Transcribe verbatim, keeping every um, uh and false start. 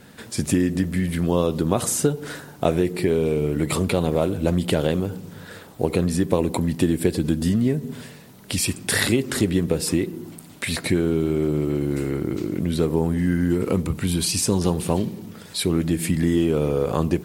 C'était début du mois de mars, avec euh, le grand carnaval, la mi-carême, organisé par le comité des fêtes de Digne, qui s'est très très bien passé, puisque nous avons eu un peu plus de six cents enfants sur le défilé euh, en déplacement.